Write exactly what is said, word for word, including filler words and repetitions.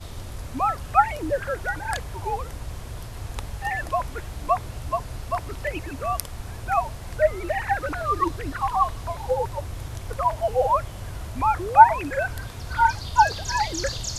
Maar fijn dat je zijn uitgehoord. En wat, wat, wat, wat betekent dat? Nou, velen hebben een roeping gehad van God of het al gehoord. Maar fijn gaan uiteindelijk